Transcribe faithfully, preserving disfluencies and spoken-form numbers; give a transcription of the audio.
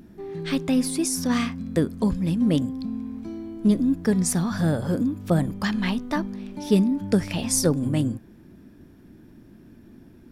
hai tay suýt xoa tự ôm lấy mình. Những cơn gió hờ hững vờn qua mái tóc khiến tôi khẽ rùng mình.